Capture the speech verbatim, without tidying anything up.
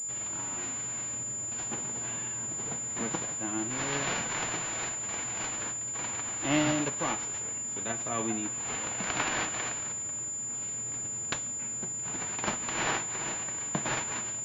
What's that down here? And the processor. So that's all we need to do.